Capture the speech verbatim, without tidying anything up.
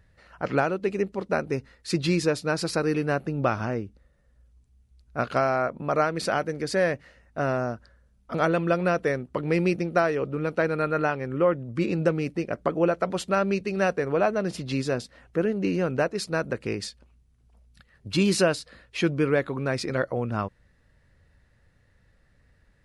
At lalo tigit importante, si Jesus nasa sarili nating bahay. Aka, marami sa atin kasi, uh, ang alam lang natin, pag may meeting tayo, doon lang tayo nananalangin, Lord, be in the meeting. At pag wala tapos na meeting natin, wala na rin si Jesus. Pero hindi yon. That is not the case. Jesus should be recognized in our own house.